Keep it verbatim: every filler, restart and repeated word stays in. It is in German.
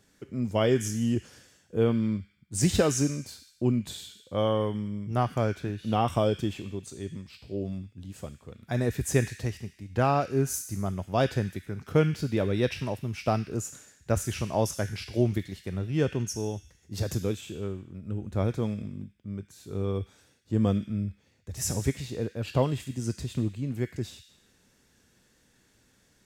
weil sie ähm, sicher sind und ähm, nachhaltig. nachhaltig und uns eben Strom liefern können. Eine effiziente Technik, die da ist, die man noch weiterentwickeln könnte, die aber jetzt schon auf einem Stand ist, dass sie schon ausreichend Strom wirklich generiert und so. Ich hatte neulich äh, eine Unterhaltung mit äh, jemandem, das ist ja auch wirklich er- erstaunlich, wie diese Technologien wirklich